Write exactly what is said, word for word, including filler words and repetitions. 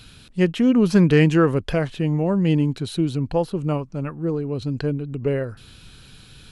Yet Jude was in danger of attaching more meaning to Sue's impulsive note than it really was intended to bear.